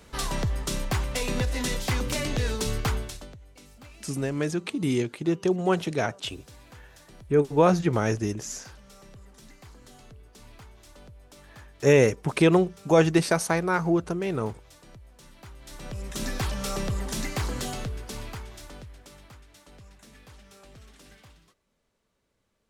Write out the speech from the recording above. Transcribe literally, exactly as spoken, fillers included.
Né? Mas eu queria, eu queria ter um monte de gatinho. Eu gosto demais deles. É, porque eu não gosto de deixar sair na rua também, não.